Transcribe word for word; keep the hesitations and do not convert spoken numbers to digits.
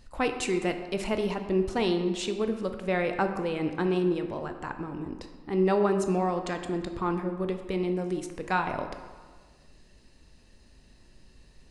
Quite true that if Hetty had been plain, she would have looked very ugly and unamiable at that moment, and no one's moral judgment upon her would have been in the least beguiled.